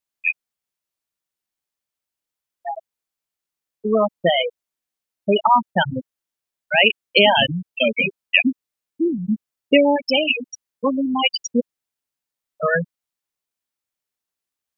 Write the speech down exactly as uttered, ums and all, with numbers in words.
We'll say, they all come, right? And hmm, there are days when we might just or